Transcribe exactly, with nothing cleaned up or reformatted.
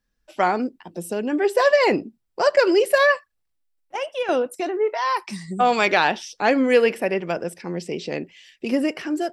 from episode number seven. Welcome, Lisa. Thank you. It's good to be back. Oh my gosh. I'm really excited about this conversation because it comes up